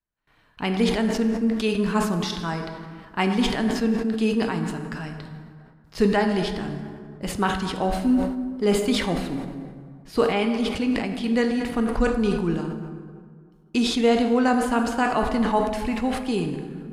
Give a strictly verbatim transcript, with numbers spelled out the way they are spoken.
Ein Licht anzünden gegen Hass und Streit, ein Licht anzünden gegen Einsamkeit. Zünd ein Licht an, es macht dich offen, lässt dich hoffen. So ähnlich klingt ein Kinderlied von Kurt Negula. Ich werde wohl am Samstag auf den Hauptfriedhof gehen